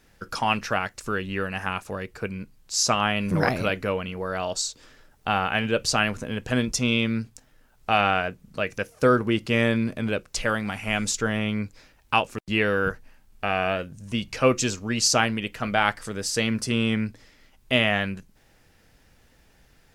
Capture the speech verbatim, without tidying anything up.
contract for a year and a half where I couldn't sign nor right. could I go anywhere else. Uh, I ended up signing with an independent team. Uh, like the third weekend, ended up tearing my hamstring, out for the year. Uh, the coaches re-signed me to come back for the same team, and